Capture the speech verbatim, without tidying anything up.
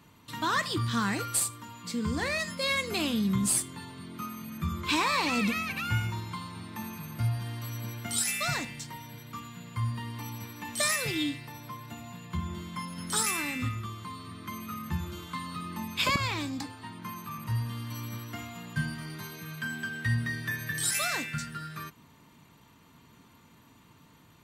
Body parts to learn their names. Head, foot, belly, arm, hand, foot,